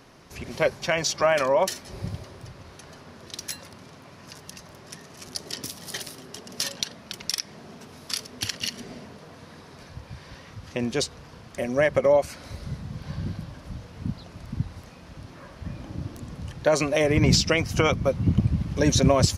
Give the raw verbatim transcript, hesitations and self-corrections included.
If you can take the chain strainer off, and just and wrap it off. Doesn't add any strength to it, but leaves a nice